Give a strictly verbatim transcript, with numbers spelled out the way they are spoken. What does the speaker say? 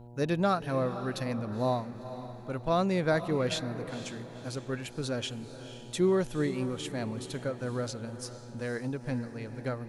They did not, however, retain them long, but upon the evacuation of the country as a British possession, two or three English families took up their residence there independently of the government.